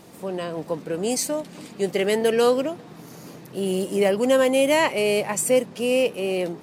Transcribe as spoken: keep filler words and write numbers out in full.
Fue una, un compromiso y un tremendo logro y, y de alguna manera eh, hacer que eh,